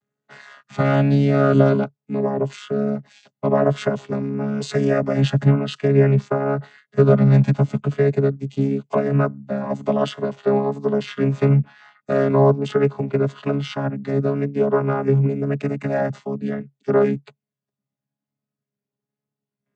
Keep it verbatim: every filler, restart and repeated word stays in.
فيعني لا لا ما بعرفش ما بعرفش أفلام سيئة بأي شكل من الأشكال يعني فتقدر إن أنت تثقي فيا كده أديكي قائمة بأفضل عشر أفلام وأفضل عشرين فيلم نقعد نشاركهم كده في خلال الشهر الجاي ده وندي آراءنا عليهم لأن أنا كده كده قاعد فاضي يعني إيه رأيك؟